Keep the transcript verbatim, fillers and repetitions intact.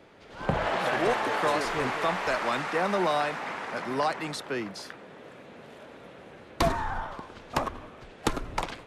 Walked across and thumped that one down the line at lightning speeds.